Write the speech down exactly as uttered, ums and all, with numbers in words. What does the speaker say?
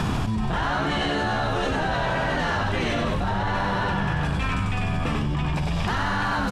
I'm in love with her and I feel fine.